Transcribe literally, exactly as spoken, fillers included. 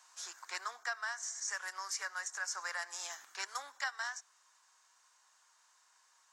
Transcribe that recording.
Que nunca más se renuncie a nuestra soberanía, que nunca más